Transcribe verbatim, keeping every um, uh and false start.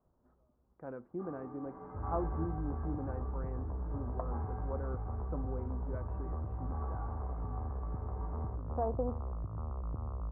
kind of humanizing. Like, how do you humanize brands through words? Like, what are some ways you actually achieve that? So I think